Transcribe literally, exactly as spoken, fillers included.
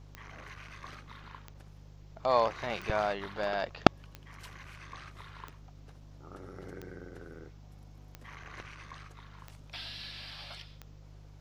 Oh, thank God you're back.